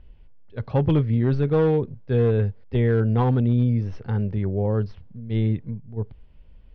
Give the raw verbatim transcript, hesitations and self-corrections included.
a couple of years ago, the their nominees and the awards made were